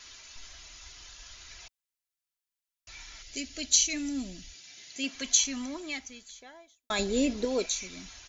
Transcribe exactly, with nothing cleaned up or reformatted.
Ты почему? Ты почему не отвечаешь моей дочери?